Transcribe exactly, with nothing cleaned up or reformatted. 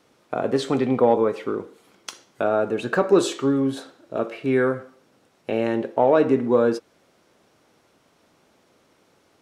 Uh, this one didn't go all the way through. Uh, there's a couple of screws up here, and all I did was